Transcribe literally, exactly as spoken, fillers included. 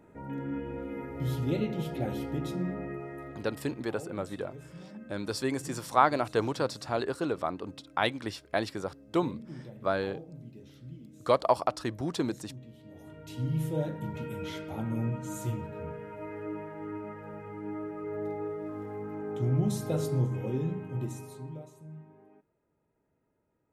Ich werde dich gleich bitten. Und dann finden wir das immer wieder. Ähm, deswegen ist diese Frage nach der Mutter total irrelevant und eigentlich, ehrlich gesagt, dumm, weil Gott auch Attribute mit sich tiefer in die Entspannung sinken. Du musst das nur wollen und es zulassen.